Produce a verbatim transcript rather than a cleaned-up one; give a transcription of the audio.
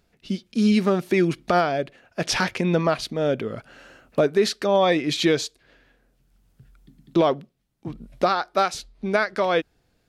He even feels bad attacking the mass murderer. Like, this guy is just like that. That's that guy